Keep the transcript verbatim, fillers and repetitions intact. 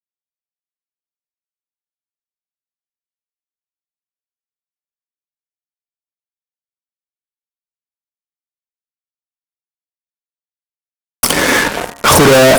Goede